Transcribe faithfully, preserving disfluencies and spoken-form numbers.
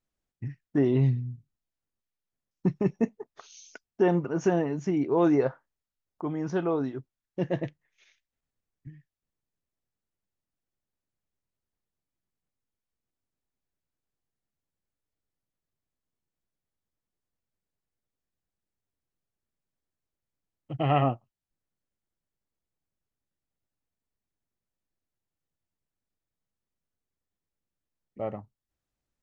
Sí. Ten- se- sí, odia. Comienza el odio. Claro.